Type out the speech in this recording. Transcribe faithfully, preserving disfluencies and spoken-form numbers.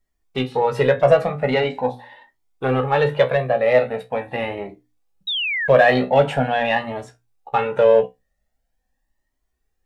Tipo, si le pasas un periódico, lo normal es que aprenda a leer después de por ahí ocho o nueve años. Cuando